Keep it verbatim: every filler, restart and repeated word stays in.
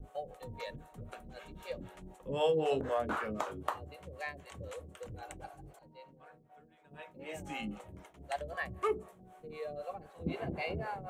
Ồ, điều khiển là tín hiệu. Oh my god. À, tín hiệu ga điện tử được là đặt ở trên cái, ra đường này. Thì uh, các bạn chú ý là cái uh,